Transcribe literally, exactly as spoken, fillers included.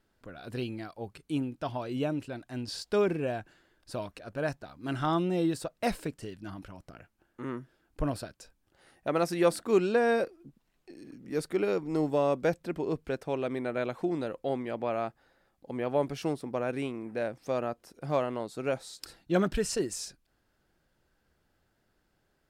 på det där, att ringa och inte ha egentligen en större sak att berätta. Men han är ju så effektiv när han pratar. Mm. På något sätt. Ja, men alltså jag skulle jag skulle nog vara bättre på att upprätthålla mina relationer om jag bara om jag var en person som bara ringde för att höra någons röst. Ja, men precis.